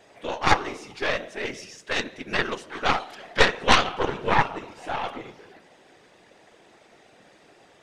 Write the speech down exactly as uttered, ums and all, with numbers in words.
alle esigenze esistenti nell'ospedale per quanto riguarda i disabili.